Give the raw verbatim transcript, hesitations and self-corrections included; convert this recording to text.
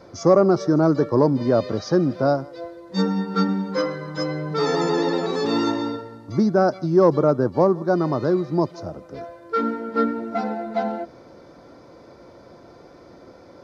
Emisora Nacional de Colombia presenta Vida y obra de Wolfgang Amadeus Mozart.